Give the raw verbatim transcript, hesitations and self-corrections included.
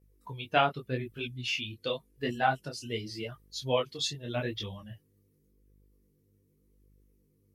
comitato per il plebiscito dell'Alta Slesia svoltosi nella regione.